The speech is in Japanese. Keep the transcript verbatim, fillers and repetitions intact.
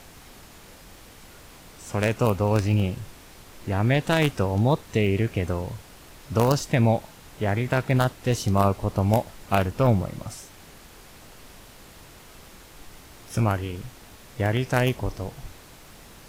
それと同時に、やめたいと思っているけど、どうしてもやりたくなってしまうこともあると思います。つまり、やりたいこと、